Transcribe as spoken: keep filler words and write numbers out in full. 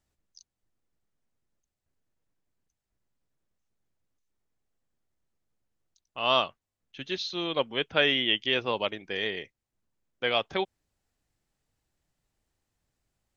아, 주짓수나 무에타이 얘기해서 말인데, 내가 태국,